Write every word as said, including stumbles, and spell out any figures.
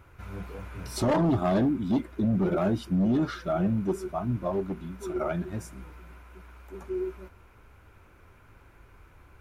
Zornheim liegt im Bereich Nierstein des Weinbaugebiets Rheinhessen.